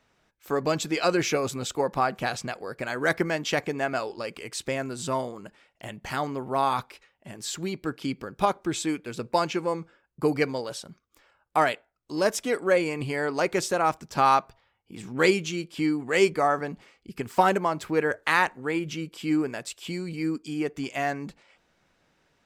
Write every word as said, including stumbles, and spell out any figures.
for a bunch of the other shows in the Score Podcast Network, and I recommend checking them out, like Expand the Zone and Pound the Rock and Sweeper Keeper and Puck Pursuit. There's a bunch of them. Go give them a listen. All right, let's get Ray in here. Like I said off the top, he's Ray G Q, Ray Garvin. You can find him on Twitter at Ray G Q, and that's Q U E at the end.